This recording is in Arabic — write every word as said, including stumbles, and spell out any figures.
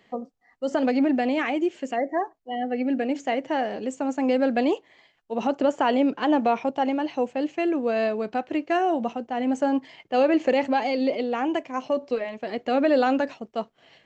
خالص. بص انا بجيب البانيه عادي في ساعتها، يعني انا بجيب البانيه في ساعتها لسه مثلا جايبه البانيه، وبحط بس عليه، انا بحط عليه ملح وفلفل و- وبابريكا، وبحط عليه مثلا توابل فراخ بقى اللي اللي عندك هحطه، يعني التوابل اللي عندك حطها.